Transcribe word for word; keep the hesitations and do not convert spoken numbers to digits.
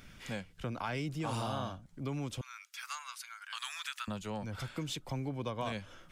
네. 그런 아이디어나 아. 너무 저는 대단하다고 생각을 해요. 아, 너무 대단하죠. 네, 가끔씩 광고 보다가 네.